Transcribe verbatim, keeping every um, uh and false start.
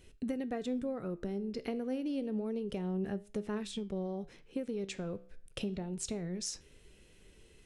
Then a bedroom door opened, and a lady in a morning gown of the fashionable heliotrope came downstairs.